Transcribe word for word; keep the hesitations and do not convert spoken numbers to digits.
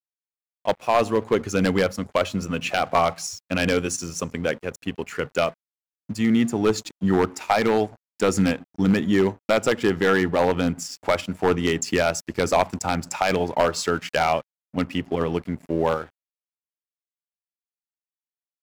I'll pause real quick because I know we have some questions in the chat box, and I know this is something that gets people tripped up. Do you need to list your title? Doesn't it limit you? That's actually a very relevant question for the A T S, because oftentimes titles are searched out when people are looking for